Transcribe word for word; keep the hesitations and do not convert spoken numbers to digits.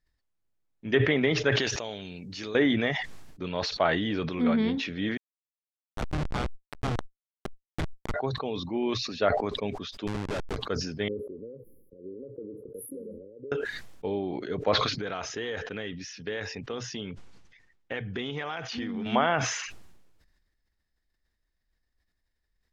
independente da questão de lei, né, do nosso país ou do lugar uhum. onde a gente vive, de acordo com os gostos, de acordo com o costume, de acordo com as vivências, né? Ou eu posso considerar certa, né, e vice-versa. Então, assim, é bem relativo, uhum. mas